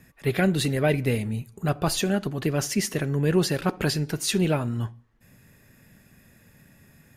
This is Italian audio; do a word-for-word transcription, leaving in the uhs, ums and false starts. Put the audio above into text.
Recandosi nei vari demi, un appassionato poteva assistere a numerose rappresentazioni l'anno.